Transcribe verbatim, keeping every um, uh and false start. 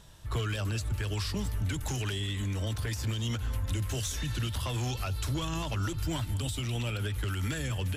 L'école Ernest Perrochon de Courlay. Une rentrée synonyme de poursuite de travaux à Thouars. Le point dans ce journal avec le maire.